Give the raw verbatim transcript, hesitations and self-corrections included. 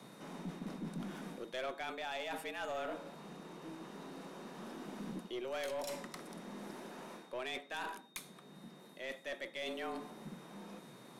Usted lo cambia ahí, afinador, y luego conecta este pequeño